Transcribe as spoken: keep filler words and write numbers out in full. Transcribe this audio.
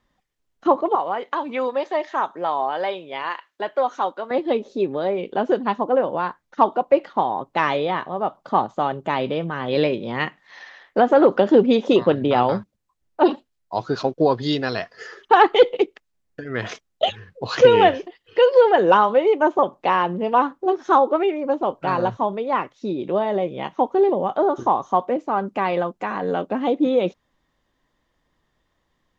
เขาก็บอกว่าอ้าวยูไม่เคยขับหรออะไรอย่างเงี้ยแล้วตัวเขาก็ไม่เคยขี่เว้ยแล้วสุดท้ายเขาก็เลยบอกว่าเขาก็ไปขอไกด์อะว่าแบบขอซ้อนไกด์ได้ไหมอะไรอย่างเงี้ยแล้วสรุปก็คือพี่ขี่อ๋อคนเดียว อ๋อคือเขากลัวพี่นั่นแหละใช่ใช่ไหมโอเคคือเหมือนก็คือเหมือนเราไม่มีประสบการณ์ใช่ปะแล้วเขาก็ไม่มีประสบการณ์แล้วเขาอ่าไม่อยากขี่ด้วยอะไรอย่างเงี้ยเขาก็เลยบอกว่าเออขอเขาไปซ้อนไกด์แล้วกันแล้วก็ให้พี่